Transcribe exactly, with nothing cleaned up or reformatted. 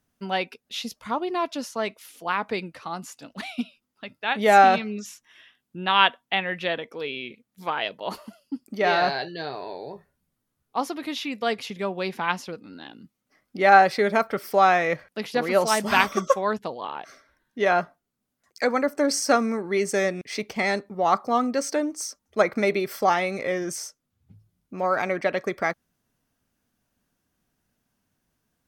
Like, she's probably not just like flapping constantly. Like, that yeah. seems not energetically viable. yeah. yeah, no. Also because she'd like she'd go way faster than them. Yeah, she would have to fly. Like, she'd have to fly slow. back and forth a lot. Yeah. I wonder if there's some reason she can't walk long distance. Like, maybe flying is more energetically practical.